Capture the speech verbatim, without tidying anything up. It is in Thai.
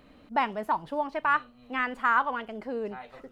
แบ่งเป็นสองช่วงใช่ปะงานเช้ากับงานกลางคืน